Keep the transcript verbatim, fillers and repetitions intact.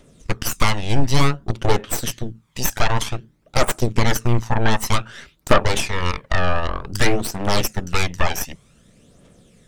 Пакистан и Индия, откъдето също ти изкарваше адски интересна информация. Това беше две хиляди и осемнадесета - две хиляди и двадесета